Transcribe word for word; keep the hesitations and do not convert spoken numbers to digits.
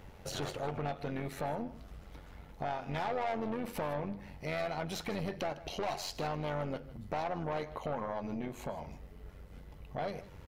Let's just open up the new phone. Uh, now we're on the new phone, and I'm just going to hit that plus down there in the bottom right corner on the new phone. Right?